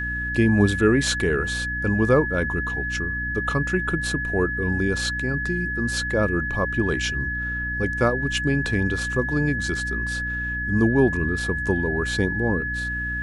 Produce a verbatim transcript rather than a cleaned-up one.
Game was very scarce, and without agriculture, the country could support only a scanty and scattered population, like that which maintained a struggling existence in the wilderness of the lower Saint Lawrence.